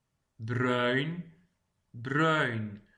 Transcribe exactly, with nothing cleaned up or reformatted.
bruin, bruin